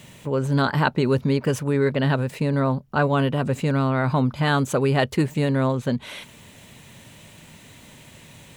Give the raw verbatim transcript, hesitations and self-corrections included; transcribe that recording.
was not happy with me because we were going to have a funeral. I wanted to have a funeral in our hometown, so we had two funerals. And